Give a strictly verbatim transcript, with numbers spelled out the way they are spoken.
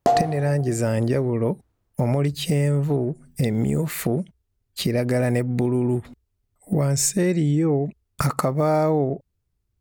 ate ne langi za njawulo omuli kyenvu, emmyufu, kiragala ne bbululu. Wansi eriyo akabaawo